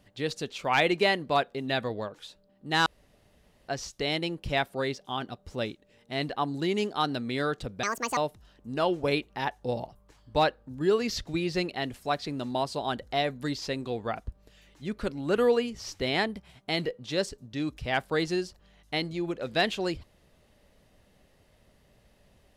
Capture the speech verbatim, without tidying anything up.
just to try it again, but it never works. Now, a standing calf raise on a plate, and I'm leaning on the mirror to balance myself, no weight at all, but really squeezing and flexing the muscle on every single rep. You could literally stand and just do calf raises, and you would eventually